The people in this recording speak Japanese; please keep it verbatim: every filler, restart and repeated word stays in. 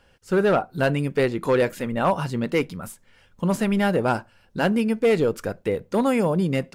それでは、ランディングページ攻略セミナーを始めていきます。このセミナーでは、ランディングページを使ってどのようにネット